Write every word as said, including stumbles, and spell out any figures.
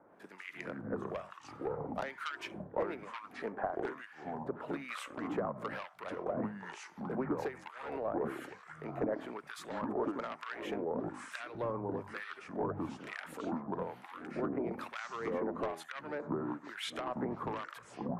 to the media as well. I encourage anyone impacted to please reach out for help right away. If we can save one life in connection with this law enforcement operation, that alone will have made it worth the effort. Working in collaboration across government, we're stopping corrupt